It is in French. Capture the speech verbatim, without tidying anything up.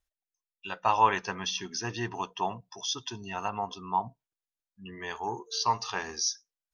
La parole est à Monsieur Xavier Breton, pour soutenir l'amendement numéro cent treize.